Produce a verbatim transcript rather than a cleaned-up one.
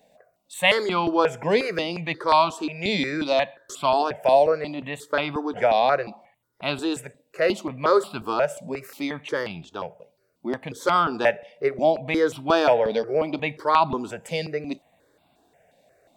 Samuel was grieving because he knew that Saul had fallen into disfavor with God, and as is the case with most of us, we fear change, don't we? We're concerned that it won't be as well, or there are going to be problems attending the